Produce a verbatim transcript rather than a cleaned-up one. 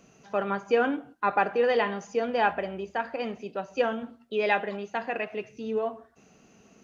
formación a partir de la noción de aprendizaje en situación y del aprendizaje reflexivo